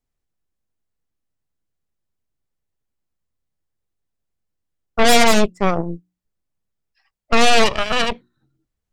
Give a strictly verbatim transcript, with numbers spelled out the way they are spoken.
É, então. É, é